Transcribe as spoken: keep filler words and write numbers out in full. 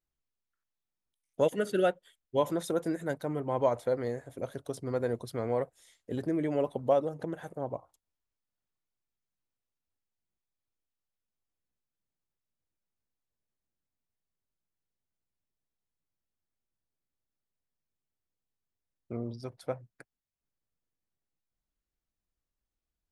وهو في نفس الوقت وهو في نفس الوقت ان احنا هنكمل مع بعض، فاهم يعني؟ احنا في الاخر قسم مدني وقسم عماره، الاتنين ليهم علاقه ببعض، وهنكمل حياتنا مع بعض. مم، بالظبط، فاهم.